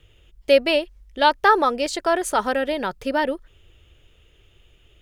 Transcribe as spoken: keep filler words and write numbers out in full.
ତେବେ ଲତା ମଙ୍ଗେସକର ସହରରେ ନଥିବାରୁ